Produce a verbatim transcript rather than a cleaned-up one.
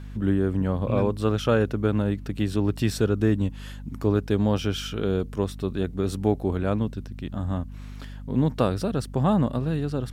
блює в нього, а от залишає тебе на такій золотій середині, коли ти можеш просто якби збоку глянути, такий, ага, ну так, зараз погано, але я зараз